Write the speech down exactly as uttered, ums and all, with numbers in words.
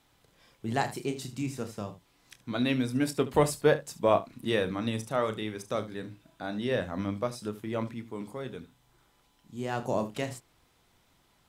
Would you like to introduce yourself? My name is Mister Prospect, but yeah, my name is Tyrell Davis Duglin, and yeah, I'm ambassador for young people in Croydon. Yeah, I got a guest.